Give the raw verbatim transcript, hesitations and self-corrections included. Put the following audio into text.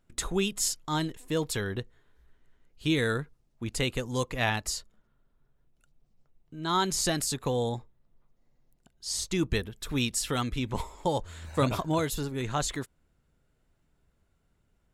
Tweets Unfiltered. Here, we take a look at nonsensical, stupid tweets from people, from more specifically Husker